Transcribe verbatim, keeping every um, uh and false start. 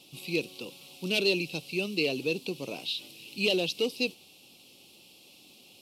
Cierto, una realización de Alberto Borràs. Y a las doce...